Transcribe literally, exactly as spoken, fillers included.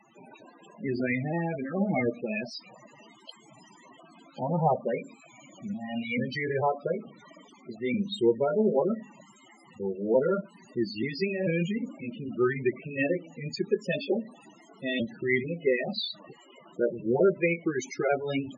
is I have an Erlenmeyer flask on a hot plate, and the energy of the hot plate is being absorbed by the water. The water is using that energy and converting the kinetic into potential and creating a gas. That water vapor is traveling